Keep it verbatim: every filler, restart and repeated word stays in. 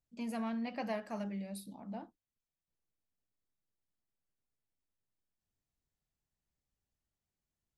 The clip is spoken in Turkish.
Gittiğin zaman ne kadar kalabiliyorsun orada?